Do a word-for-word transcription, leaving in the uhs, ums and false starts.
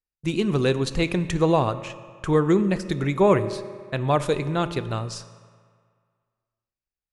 The invalid was taken to the lodge, to a room next to Grigori's and Marfa Ignatievna's.